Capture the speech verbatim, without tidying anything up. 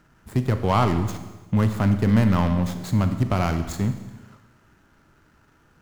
και από άλλους, μου έχει φανεί και εμένα όμως σημαντική παράληψη,